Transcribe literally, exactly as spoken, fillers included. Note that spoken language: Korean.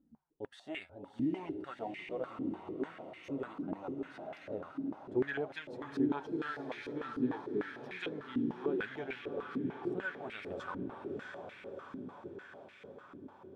없이 한 일 미터 정도 떨어진 곳으로 충전이 가능합니다. 네. 정리를 해보면 지금 제가 충전하는 방식은 이제 그 충전기와 연결을 선을 꽂아서